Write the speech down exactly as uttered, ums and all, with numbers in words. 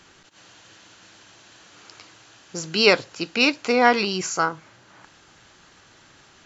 сбер теперь ты алиса